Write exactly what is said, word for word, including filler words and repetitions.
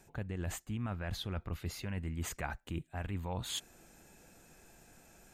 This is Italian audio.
della stima verso la professione degli scacchi arrivò